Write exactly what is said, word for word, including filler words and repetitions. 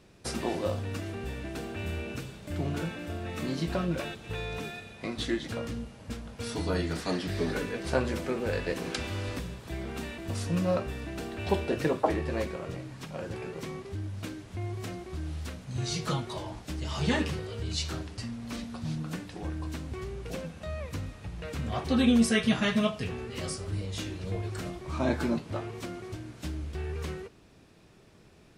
活動がどんぐらいにじかんぐらい編集時間、素材がさんじゅっぷんぐらいでさんじゅっぷんぐらいで、そんな凝ってテロップ入れてないからねあれだけど。にじかんか。いや早いけどなにじかんって。にじかんぐらいで終わるか。圧倒的に最近早くなってるんで、安の編集能力が早くなった。